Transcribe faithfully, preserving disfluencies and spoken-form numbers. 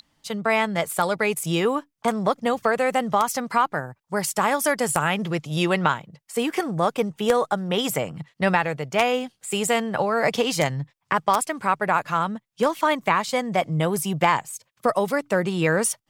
brand that celebrates you? Then look no further than Boston Proper, where styles are designed with you in mind, so you can look and feel amazing, no matter the day, season, or occasion. At boston proper dot com, you'll find fashion that knows you best. For over thirty years,